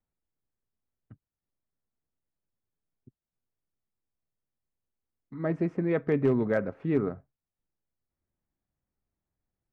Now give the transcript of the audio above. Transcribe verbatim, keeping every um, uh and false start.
Mas aí você não ia perder o lugar da fila?